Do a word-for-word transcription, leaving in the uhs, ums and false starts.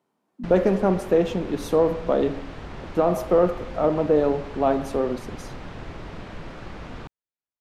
Beckenham station is served by Transperth Armadale line services.